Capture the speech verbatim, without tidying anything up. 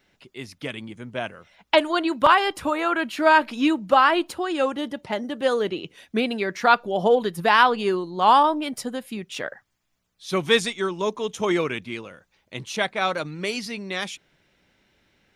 is getting even better. And when you buy a Toyota truck, you buy Toyota dependability, meaning your truck will hold its value long into the future. So visit your local Toyota dealer and check out amazing national